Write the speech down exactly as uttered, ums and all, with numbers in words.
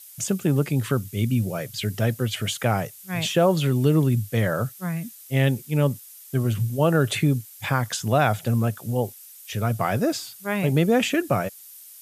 simply looking for baby wipes or diapers for Sky. Right. The shelves are literally bare. Right. And, you know, there was one or two packs left. And I'm like, well, should I buy this? Right. Like maybe I should buy it.